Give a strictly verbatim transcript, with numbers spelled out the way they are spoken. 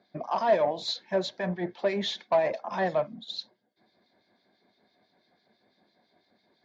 Isles has been replaced by islands.